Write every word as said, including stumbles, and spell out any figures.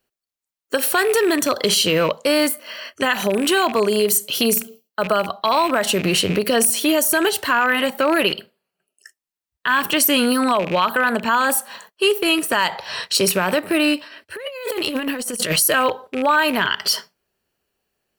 The fundamental issue is that Hongzhou believes he's above all retribution because he has so much power and authority. After seeing Yingluo walk around the palace, he thinks that she's rather pretty, prettier than even her sister, so why not?